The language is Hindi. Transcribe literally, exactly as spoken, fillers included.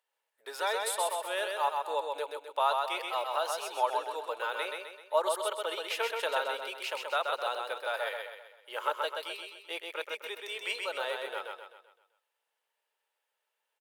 डिजाइन सॉफ्टवेयर आपको अपने उत्पाद के आभासी मॉडल को बनाने और उस पर परीक्षण चलाने की क्षमता प्रदान करता है, यहाँ तक कि एक प्रतिकृति भी बनाए बिना।